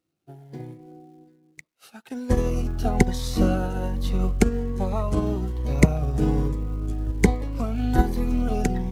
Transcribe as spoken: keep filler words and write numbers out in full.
If I could lay down beside you, I would, I would. When nothing really